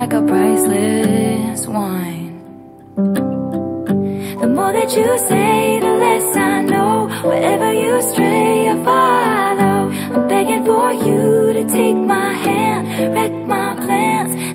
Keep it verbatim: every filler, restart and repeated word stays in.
like a priceless wine. The more that you say, the less I know. Wherever you stray, I follow. I'm begging for you to take my hand, wreck my plans.